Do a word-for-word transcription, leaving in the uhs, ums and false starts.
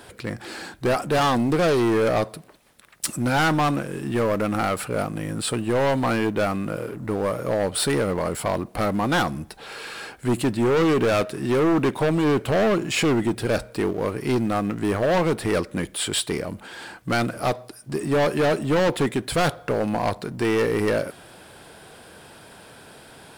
Det, det andra är ju att när man gör den här förändringen så gör man ju den då, avser i varje fall, permanent. Vilket gör ju det att jo, det kommer ju ta tjugo till trettio år innan vi har ett helt nytt system. Men att jag, jag, jag tycker tvärtom att det är